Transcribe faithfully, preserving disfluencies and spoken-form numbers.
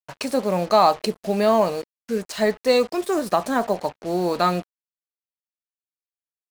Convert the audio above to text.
약해서 그런가 이렇게 보면 그 잘 때 꿈속에서 나타날 것 같고 난